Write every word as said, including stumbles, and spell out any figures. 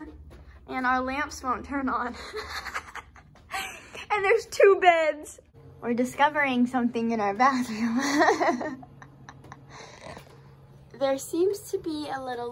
And our lamps won't turn on. And there's two beds. We're discovering something in our bathroom. There seems to be a little